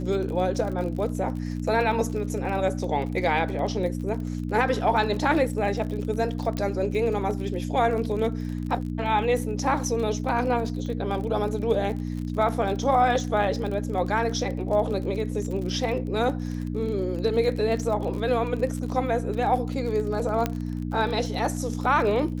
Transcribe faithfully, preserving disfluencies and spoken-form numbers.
wollte an meinem Geburtstag, sondern da mussten wir zu einem anderen Restaurant. Egal, habe ich auch schon nichts gesagt. Dann habe ich auch an dem Tag nichts gesagt. Ich habe den Präsentkorb dann so entgegengenommen, als würde ich mich freuen und so, ne. Habe dann am nächsten Tag so eine Sprachnachricht geschickt an meinen Bruder und meinte, du, ey, ich war voll enttäuscht, weil ich meine, du hättest mir auch gar nichts schenken brauchen, mir geht es nicht um Geschenk, ne. Mir geht es auch, wenn du auch mit nichts gekommen wärst, wäre auch okay gewesen, weißt du, aber äh, mich erst zu fragen,